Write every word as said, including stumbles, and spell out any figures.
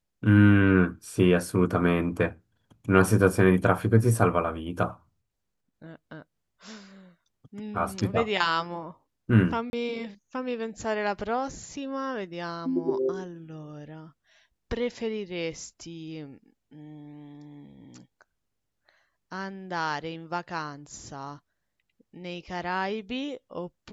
Mm, sì, assolutamente. In una situazione di traffico ti salva la vita. Eh, eh. Mm, Caspita. vediamo. Mm. Fammi, fammi pensare la prossima. Vediamo. Allora, preferiresti mm, andare in vacanza nei Caraibi